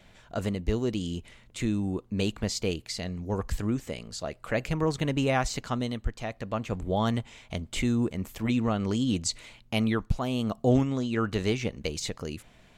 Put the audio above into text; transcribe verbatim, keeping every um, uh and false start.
of an ability to make mistakes and work through things. Like Craig Kimbrell's going to be asked to come in and protect a bunch of one and two and three run leads, and you're playing only your division, basically.